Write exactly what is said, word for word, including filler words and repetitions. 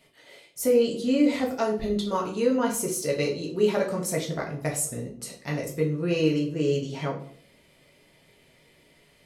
So you have opened my, you and my sister, we had a conversation about investment, and it's been really, really helpful.